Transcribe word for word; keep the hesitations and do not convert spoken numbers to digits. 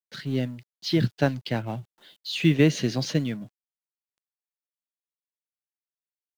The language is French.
quatrième Tirthankara suivait ses enseignements.